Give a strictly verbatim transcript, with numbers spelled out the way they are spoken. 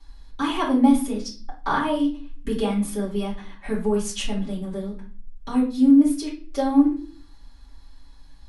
I have a message. I, began Sylvia, her voice trembling a little. Are you Mister Doane?